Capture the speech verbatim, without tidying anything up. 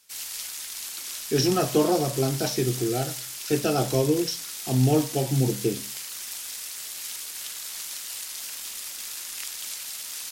És una torre de planta circular feta de còdols amb molt poc morter.